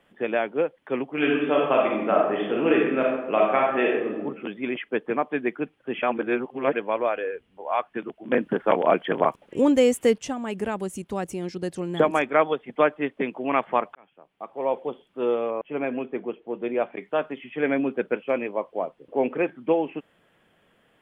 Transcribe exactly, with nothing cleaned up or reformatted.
înțeleagă că lucrurile nu s-au stabilizat. Deci să nu rețină la case în cursul zilei și peste noapte decât să-și ambele lucruri de valoare, acte, documente sau altceva. Unde este cea mai gravă situație în județul Neamț? Cea mai gravă situație este în comuna Farcașa. Acolo au fost uh, cele mai multe gospodării afectate și cele mai multe persoane evacuate. Concret, două sute